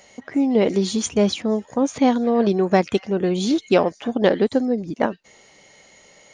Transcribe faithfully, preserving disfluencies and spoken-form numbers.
Aucune législation concernant les nouvelles technologies qui entourent l'automobile.